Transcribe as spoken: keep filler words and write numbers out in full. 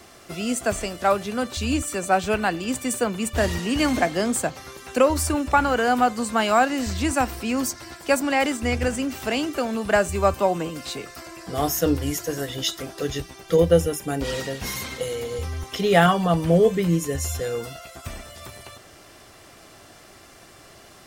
Revista Central de Notícias, a jornalista e sambista Lilian Bragança trouxe um panorama dos maiores desafios que as mulheres negras enfrentam no Brasil atualmente. Nós sambistas, a gente tentou de todas as maneiras é, criar uma mobilização